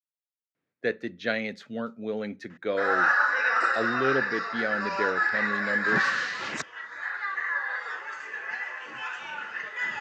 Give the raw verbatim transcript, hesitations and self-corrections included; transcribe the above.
that the Giants weren't willing to go a little bit beyond the Derrick Henry numbers.